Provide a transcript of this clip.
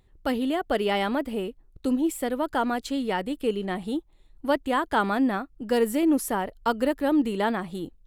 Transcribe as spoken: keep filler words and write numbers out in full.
पहिल्या पर्यायामध्ये तुम्ही सर्व कामाची यादी केली नाही व त्या कामांना गरजेनुसार अग्रक्रम दिला नाही.